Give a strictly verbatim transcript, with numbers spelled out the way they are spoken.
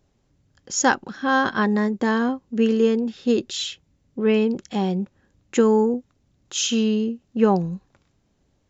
Subhas Anandan William H Read and Chow Chee Yong